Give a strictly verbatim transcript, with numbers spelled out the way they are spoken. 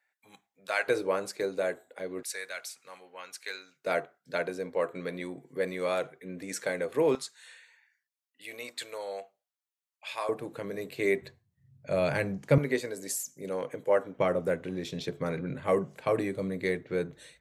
That is one skill that I would say that's number one skill that that is important when you when you are in these kind of roles. You need to know how to communicate, uh, and communication is this, you know, important part of that relationship management. How how do you communicate with